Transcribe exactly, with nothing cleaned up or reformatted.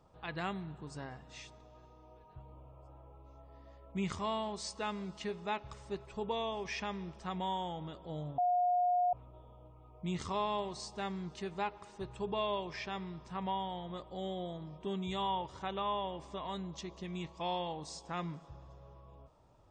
عدم گذشت. میخواستم که وقف تو باشم تمام عمر، میخواستم که وقف تو باشم تمام عمر. دنیا خلاف آنچه که میخواستم